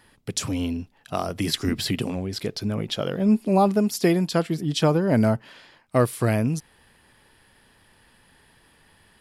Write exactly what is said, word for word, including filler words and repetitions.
between uh, these groups who don't always get to know each other. And a lot of them stayed in touch with each other and are, are friends.